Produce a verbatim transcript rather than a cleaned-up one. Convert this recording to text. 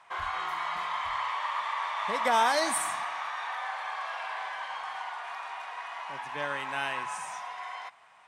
Hey, guys. That's very nice.